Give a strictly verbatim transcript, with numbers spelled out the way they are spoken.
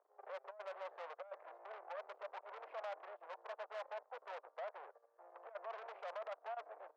Retorna ali ao seu lugar, desceu, daqui a pouco ele me chamar a Cris de novo pra fazer uma foto com o todo, tá, querido? E agora ele me chamando a quase